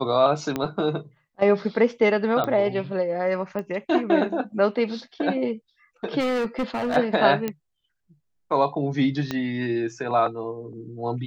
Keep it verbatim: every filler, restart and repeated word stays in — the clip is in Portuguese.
Próxima. Aí eu fui pra esteira do meu Tá prédio. Eu bom. falei, ah, eu vou fazer aqui mesmo. Não tem muito o que, que, o que fazer, É, sabe? coloca um vídeo de, sei lá, no, num